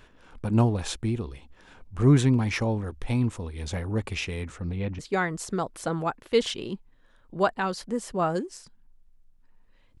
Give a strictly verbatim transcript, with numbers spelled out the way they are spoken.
but no less speedily, bruising my shoulder painfully as I ricocheted from the edge. This yarn smelt somewhat fishy. What else this was?